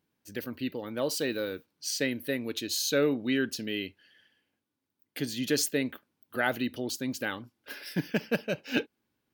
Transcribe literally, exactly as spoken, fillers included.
to different people, and they'll say the same thing, which is so weird to me because you just think gravity pulls things down.